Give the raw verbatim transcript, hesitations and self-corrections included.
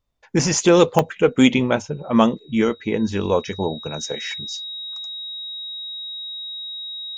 This is still a popular breeding method among European zoological organizations.